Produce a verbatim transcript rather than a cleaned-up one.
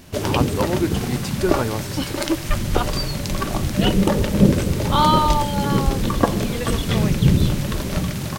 아, 넘어길 준비 직전까지 왔어 진짜. 아, 이렇게